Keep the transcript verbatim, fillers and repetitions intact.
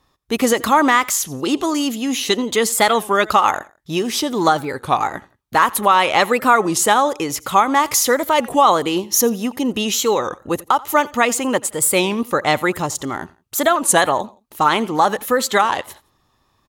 Because at CarMax, we believe you shouldn't just settle for a car. You should love your car. That's why every car we sell is CarMax certified quality, so you can be sure with upfront pricing that's the same for every customer. So don't settle. Find love at first drive.